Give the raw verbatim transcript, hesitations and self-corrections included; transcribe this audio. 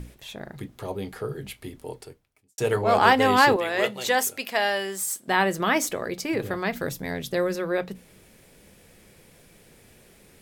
sure. we'd probably encourage people to consider well, whether I know they should I would, be just to... because that is my story, too, yeah. from my first marriage. There was a rep-